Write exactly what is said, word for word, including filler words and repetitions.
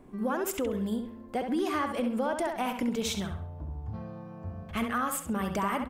once told me that we have inverter air conditioner and asked my dad